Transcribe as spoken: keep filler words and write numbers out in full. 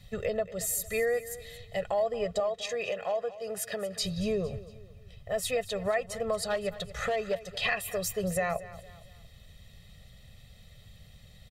You end up with spirits and all the adultery and all the things come into you. And that's why you have to write to the Most High. You have to pray. You have to cast those things out.